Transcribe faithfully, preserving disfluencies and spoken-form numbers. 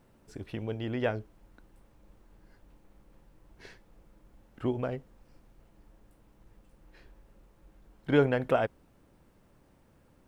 สื่อพิมพ์วันนี้หรือยังรู้ไหมเรื่องนั้นกลาย